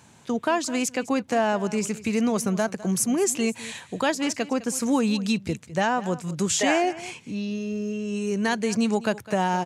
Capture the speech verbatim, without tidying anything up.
У каждого есть какой-то, вот если в переносном, да, таком смысле, у каждого есть какой-то свой Египет, да, вот в душе, да. И надо из него как-то